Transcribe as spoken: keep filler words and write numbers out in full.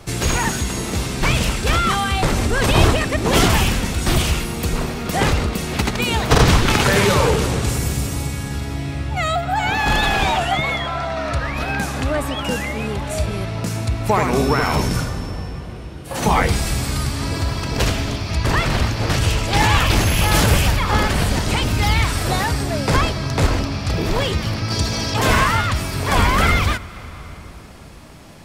Final round. Fight!